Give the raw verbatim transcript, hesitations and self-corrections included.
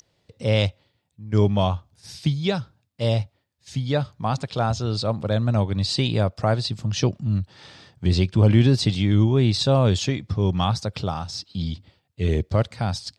af nummer fire af fire masterclasses om, hvordan man organiserer privacy-funktionen. Hvis ikke du har lyttet til de øvrige, så søg på masterclass i øh, podcast